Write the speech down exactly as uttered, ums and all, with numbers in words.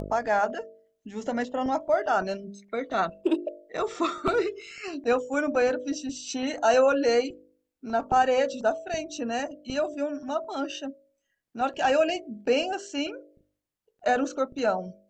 apagada, justamente para não acordar, né? Não despertar. Eu fui, eu fui no banheiro, fiz xixi, aí eu olhei na parede da frente, né? E eu vi um- uma mancha. Na hora que, aí eu olhei bem assim, era um escorpião.